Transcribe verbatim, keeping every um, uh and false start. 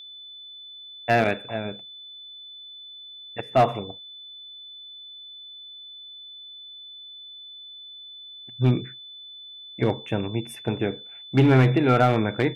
Evet, evet. Estağfurullah. Hı, yok canım, hiç sıkıntı yok. Bilmemek değil, öğrenmemek ayıp.